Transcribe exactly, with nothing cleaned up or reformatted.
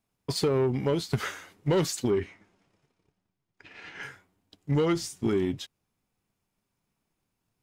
Also, most, mostly, mostly.